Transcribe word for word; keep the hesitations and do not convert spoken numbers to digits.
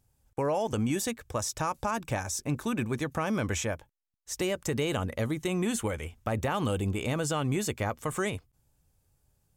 For all the music plus top podcasts included with your Prime membership. Stay up to date on everything newsworthy by downloading the Amazon Music app for free